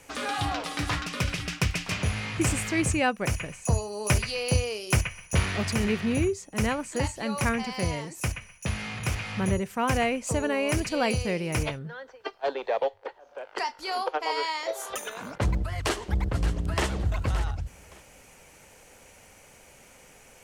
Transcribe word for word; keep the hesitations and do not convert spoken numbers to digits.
This is three C R Breakfast. Oh, yeah. Alternative news, analysis and current affairs. Monday to Friday, seven a m till eight thirty a m. Only double. Clap your hands.